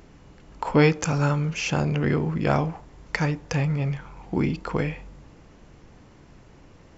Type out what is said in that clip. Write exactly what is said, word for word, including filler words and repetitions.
Kueh Talam Shan Rui Yao Cai Tang and Chwee Kueh